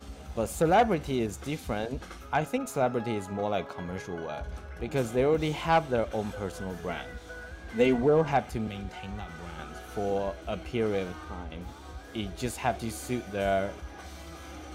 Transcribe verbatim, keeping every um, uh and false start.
But celebrity is different. I think celebrity is more like commercial work because they already have their own personal brand. They will have to maintain that brand for a period of time. It just have to suit their